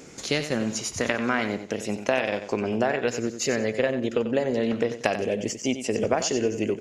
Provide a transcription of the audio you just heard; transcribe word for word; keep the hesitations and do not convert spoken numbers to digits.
Chiesa non insisterà mai nel presentare e raccomandare la soluzione dei grandi problemi della libertà, della giustizia, della pace e dello sviluppo.